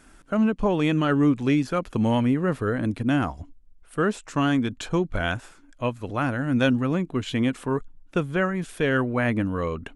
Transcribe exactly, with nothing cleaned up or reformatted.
From Napoleon, my route leads up the Maumee River and canal, first trying the towpath of the latter and then relinquishing it for the very fair wagon road.